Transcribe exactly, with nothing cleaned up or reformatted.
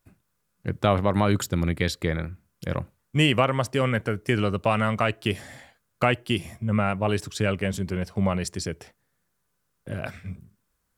Tämä on varmaan yksi tämmöinen keskeinen ero. Niin, varmasti on, että tietyllä tapaa nämä on kaikki, kaikki nämä valistuksen jälkeen syntyneet humanistiset äh,